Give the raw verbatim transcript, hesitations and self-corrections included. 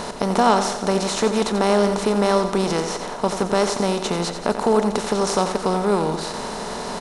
and thus they distribute male and female breeders of the best natures according to philosophical rules.